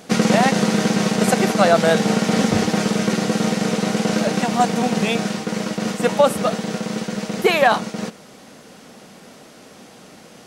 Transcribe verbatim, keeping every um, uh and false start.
هيك مسكتنا يا مان. كمان دومدي سي بوسبل. Tia!